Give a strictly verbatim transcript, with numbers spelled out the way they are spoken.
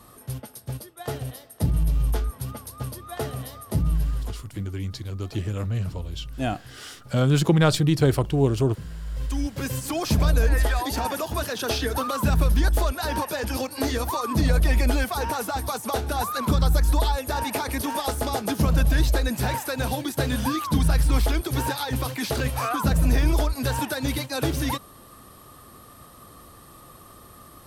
Dus voor twintig drieëntwintig dat die heel erg meegevallen is. Ja. Uh, dus de combinatie van die twee factoren zorgt... Du bist so spannend. Ich habe noch mal recherchiert und war sehr verwirrt von ein paar Battle-Runden hier von dir gegen Liv. Alter, sag, was war das? Im Konter sagst du allen da, wie kacke du warst, Mann. Du frontet dich, deinen Text, deine Homies, deine League. Du sagst nur schlimm, du bist ja einfach gestrickt. Du sagst in Hinrunden, dass du deine Gegner liebst.